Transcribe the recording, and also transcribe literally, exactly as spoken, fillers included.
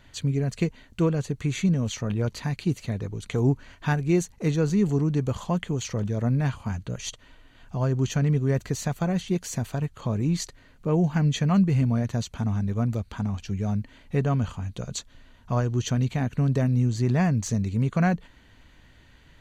می‌گیرد که دولت پیشین استرالیا تاکید کرده بود که او هرگز اجازه ورود به خاک استرالیا را نخواهد داشت. آقای بوچانی میگوید که سفرش یک سفر کاری است و او همچنان به حمایت از پناهندگان و پناهجویان ادامه خواهد داد. آقای بوچانی که اکنون در نیوزیلند زندگی می‌کند،